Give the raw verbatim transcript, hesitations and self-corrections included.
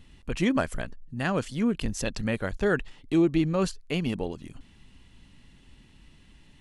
But you, my friend, now if you would consent to make our third, it would be most amiable of you.